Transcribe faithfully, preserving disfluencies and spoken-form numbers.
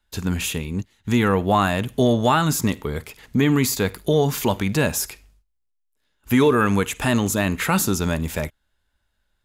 to the machine via a wired or wireless network, memory stick or floppy disk. The order in which panels and trusses are manufactured